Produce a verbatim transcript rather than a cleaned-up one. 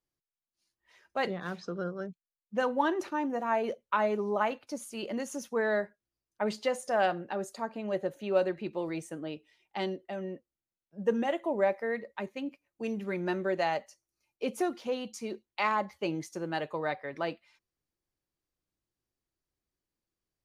But yeah, absolutely. The one time that I I like to see, and this is where I was just um, I was talking with a few other people recently, and and the medical record, I think we need to remember that it's okay to add things to the medical record. Like